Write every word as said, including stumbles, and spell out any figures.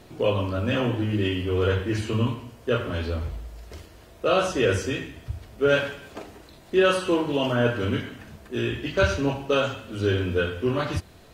bu alanda ne olduğu ile ilgili olarak bir sunum yapmayacağım. Daha siyasi ve biraz sorgulamaya dönük birkaç nokta üzerinde durmak istiyorum.